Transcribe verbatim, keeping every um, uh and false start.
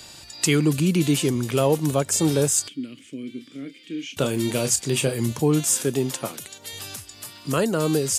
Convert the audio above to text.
Theologie, die dich im Glauben wachsen lässt. Nachfolge praktisch. Dein geistlicher Impuls für den Tag. Mein Name ist